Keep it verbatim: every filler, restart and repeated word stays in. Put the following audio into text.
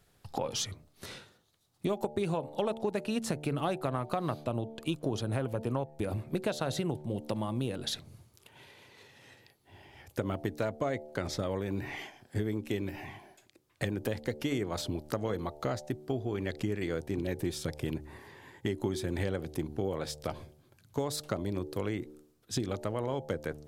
koisi. Jouko Piho, olet kuitenkin itsekin aikanaan kannattanut ikuisen helvetin oppia. Mikä sai sinut muuttamaan mielesi? Tämä pitää paikkansa. Olin hyvinkin, en nyt ehkä kiivas, mutta voimakkaasti puhuin ja kirjoitin netissäkin ikuisen helvetin puolesta, koska minut oli sillä tavalla opetettu.